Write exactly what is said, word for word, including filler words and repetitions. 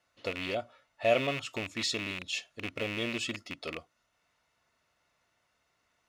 Tuttavia, Herman sconfisse Lynch, riprendendosi il titolo.